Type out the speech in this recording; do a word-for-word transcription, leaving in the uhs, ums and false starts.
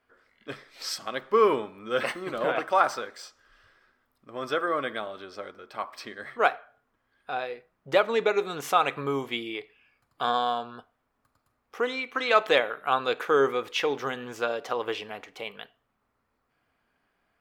Sonic Boom, the you know the classics, the ones everyone acknowledges are the top tier. Right. Uh, definitely better than the Sonic movie. Um, pretty pretty up there on the curve of children's uh, television entertainment.